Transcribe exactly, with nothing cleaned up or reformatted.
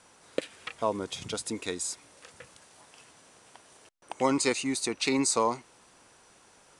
helmet, just in case. Once you've used your chainsaw,